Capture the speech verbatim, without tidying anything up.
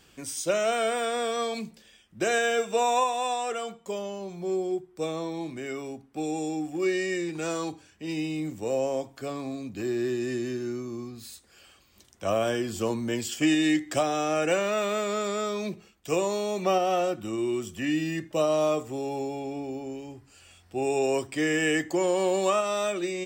Devoram como pão meu povo e não invocam Deus. Tais homens ficarão tomados de pavor, porque com a língua